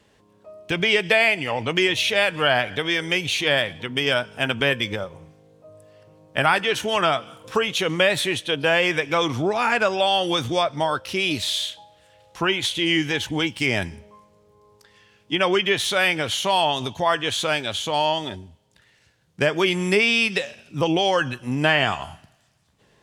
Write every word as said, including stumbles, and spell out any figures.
To be a Daniel, to be a Shadrach, to be a Meshach, to be a, an Abednego. And I just want to preach a message today that goes right along with what Marquise preached to you this weekend. You know, we just sang a song, the choir just sang a song, and that we need the Lord now.